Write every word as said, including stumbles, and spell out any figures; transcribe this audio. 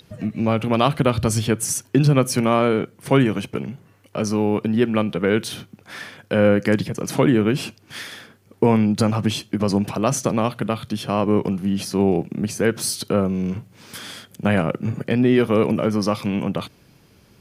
mal drüber nachgedacht, dass ich jetzt international volljährig bin. Also in jedem Land der Welt äh, gelte ich jetzt als volljährig. Und dann habe ich über so ein paar Laster nachgedacht, die ich habe und wie ich so mich selbst ähm, naja, ernähre und all so Sachen und dachte,